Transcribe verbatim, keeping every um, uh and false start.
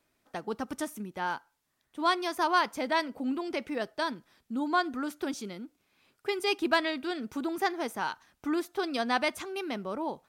다고 덧붙였습니다. 조안 여사와 재단 공동대표였던 노먼 블루스톤 씨는 퀸즈에 기반을 둔 부동산 회사 블루스톤 연합의 창립 멤버로